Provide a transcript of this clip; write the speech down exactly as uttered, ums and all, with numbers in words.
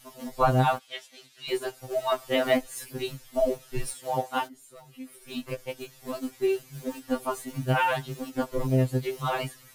um quadrado desta empresa com uma tela X-Screen. Bom, pessoal, a lição que fica é que quando tem muita facilidade, muita promessa demais,